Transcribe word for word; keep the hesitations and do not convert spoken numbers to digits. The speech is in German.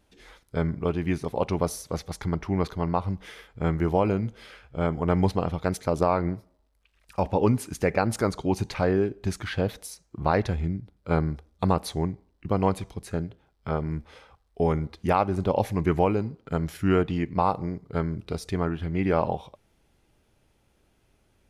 ähm, Leute, wie ist es auf Otto, was, was, was kann man tun, was kann man machen, ähm, wir wollen. Ähm, und dann muss man einfach ganz klar sagen, auch bei uns ist der ganz, ganz große Teil des Geschäfts weiterhin ähm, Amazon, über neunzig Prozent. Ähm, und ja, wir sind da offen und wir wollen ähm, für die Marken ähm, das Thema Retail Media auch